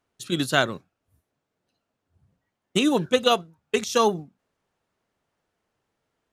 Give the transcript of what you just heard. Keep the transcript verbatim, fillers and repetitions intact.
Undisputed title. He would pick up Big Show